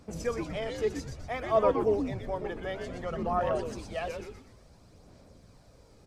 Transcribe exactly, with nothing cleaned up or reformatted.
silly antics, and other cool informative things, you can go to Mario at C E S.